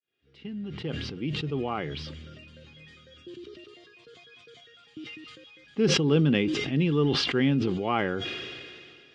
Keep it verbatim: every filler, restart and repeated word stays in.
Tin the tips of each of the wires. This eliminates any little strands of wire